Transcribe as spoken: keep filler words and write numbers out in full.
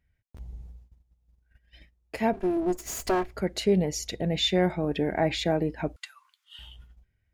Cabbu was a staff cartoonist and a shareholder at Charlie Hebdo.